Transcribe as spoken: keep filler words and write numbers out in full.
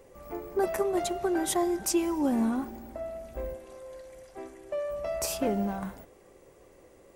那根本就不能算是接吻啊！天哪！